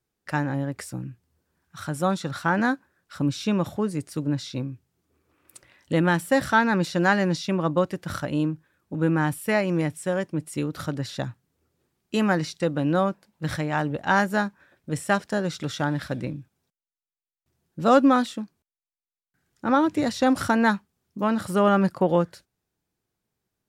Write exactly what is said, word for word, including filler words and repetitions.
כאן אריקסון. החזון של חנה, חמישים אחוז ייצוג נשים. למעשה חנה משנה לנשים רבות את החיים, ובמעשה היא מייצרת מציאות חדשה. אמא לשתי בנות, וחייל בעזה, וסבתא לשלושה נכדים. ועוד משהו. אמרתי, השם חנה, בואו נחזור למקורות.